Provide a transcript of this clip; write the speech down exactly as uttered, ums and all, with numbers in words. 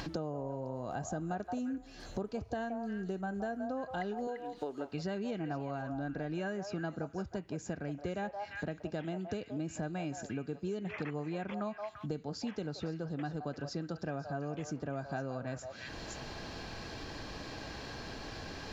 a San Martín porque están demandando algo por lo que ya vienen abogando. En realidad es una propuesta que se reitera prácticamente mes a mes. Lo que piden es que el gobierno deposite los sueldos de más de cuatrocientos trabajadores y trabajadoras.